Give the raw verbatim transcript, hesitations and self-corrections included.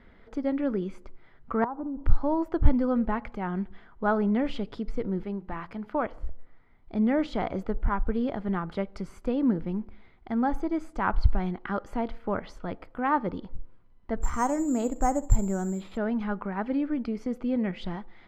and released, gravity pulls the pendulum back down while inertia keeps it moving back and forth. Inertia is the property of an object to stay moving unless it is stopped by an outside force like gravity. The pattern made by the pendulum is showing how gravity reduces the inertia